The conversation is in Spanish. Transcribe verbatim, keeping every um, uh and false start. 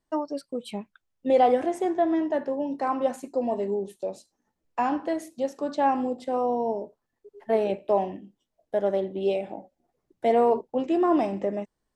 te gusta escuchar? Mira, yo recientemente tuve un cambio así como de gustos. Antes yo escuchaba mucho reggaetón, pero del viejo. Pero últimamente me